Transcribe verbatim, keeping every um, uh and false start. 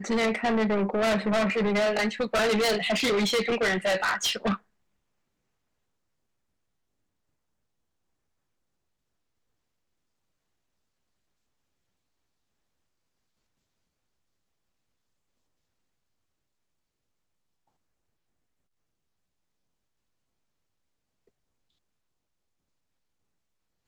之前看那种国外学校视频，篮球馆里面还是有一些中国人在打球。